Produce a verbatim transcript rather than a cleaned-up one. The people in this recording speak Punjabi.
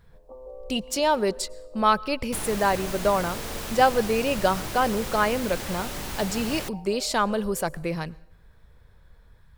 ਟੀਚਿਆਂ ਵਿੱਚ ਮਾਰਕੀਟ ਹਿੱਸੇਦਾਰੀ ਵਧਾਉਣਾ ਜਾਂ ਵਧੇਰੇ ਗਾਹਕਾਂ ਨੂੰ ਕਾਇਮ ਰੱਖਣਾ ਅਜਿਹੇ ਉਦੇਸ਼ ਸ਼ਾਮਲ ਹੋ ਸਕਦੇ ਹਨ।